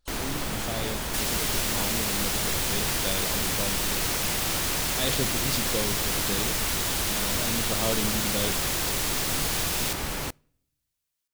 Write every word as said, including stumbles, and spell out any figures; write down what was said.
Dan ga je handelen met deze partijen om dan eigenlijk het risico te verdelen. Uh, en de verhouding die bij